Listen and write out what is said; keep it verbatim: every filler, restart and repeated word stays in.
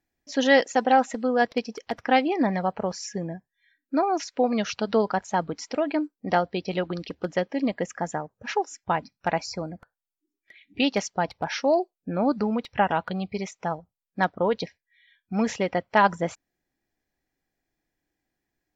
Уже собрался было ответить откровенно на вопрос сына, но, вспомнив, что долг отца быть строгим, дал Пете легонький подзатыльник и сказал: «Пошел спать, поросенок». Петя спать пошел, но думать про рака не перестал. Напротив, мысль эта так засела